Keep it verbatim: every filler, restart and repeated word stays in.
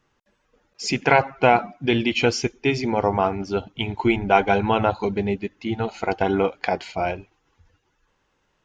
Si tratta del diciassettesimo romanzo in cui indaga il monaco benedettino fratello Cadfael.